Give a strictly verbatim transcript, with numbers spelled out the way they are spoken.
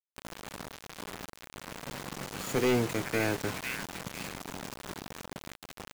Хрень какая-то.